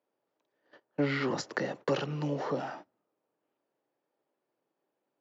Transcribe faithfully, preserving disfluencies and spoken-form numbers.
Жесткая порнуха.